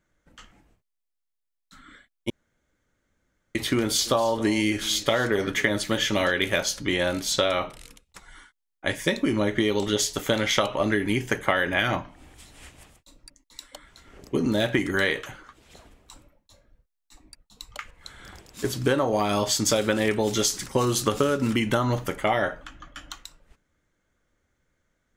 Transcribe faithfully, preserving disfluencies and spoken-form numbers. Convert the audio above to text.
To install the starter, the transmission already has to be in, so I think we might be able just to finish up underneath the car now. Wouldn't that be great? It's been a while since I've been able just to close the hood and be done with the car.